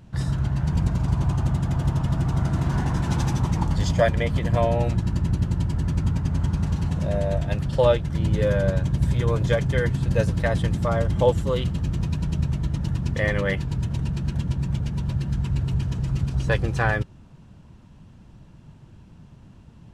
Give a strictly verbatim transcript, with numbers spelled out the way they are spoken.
Just trying to make it home. Uh, unplug the uh, fuel injector so it doesn't catch on fire, hopefully. Anyway, second time.